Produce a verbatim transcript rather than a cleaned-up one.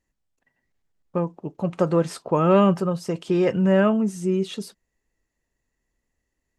o- o computadores quanto, não sei o quê, não existe.